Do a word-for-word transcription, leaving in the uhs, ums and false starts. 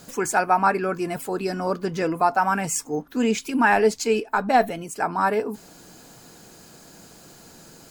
Salvamarilor din Eforie Nord, Gelu Vatamanescu. Turiștii, mai ales cei abia veniți la mare,